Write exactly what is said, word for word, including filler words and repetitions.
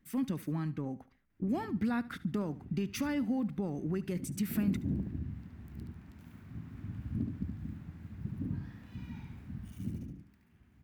front of one dog. One black dog dey try hold ball wey get different